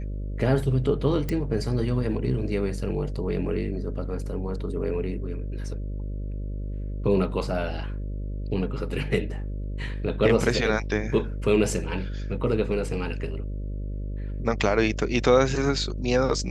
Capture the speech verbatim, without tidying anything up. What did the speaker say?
Claro, estuve to- todo el tiempo pensando, yo voy a morir, un día voy a estar muerto, voy a morir, mis papás van a estar muertos, yo voy a morir, voy a morir. Eso fue una cosa, una cosa tremenda. Me acuerdo, se- Impresionante. fue fue una semana. Me acuerdo que fue una semana que duró. No, claro, y, to- y todos esos miedos